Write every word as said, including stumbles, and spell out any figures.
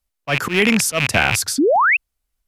By creating subtasks,